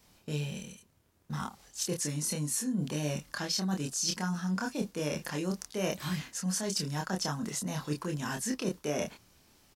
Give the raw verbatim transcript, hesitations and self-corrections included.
えー、まあ私鉄沿線に住んで会社までいちじかんはんかけて通って、はい、その最中に赤ちゃんをですね保育園に預けて